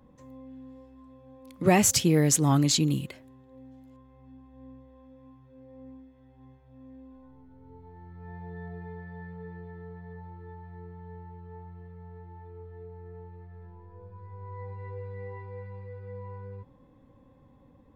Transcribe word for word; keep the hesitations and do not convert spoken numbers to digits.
Rest here as long as you need.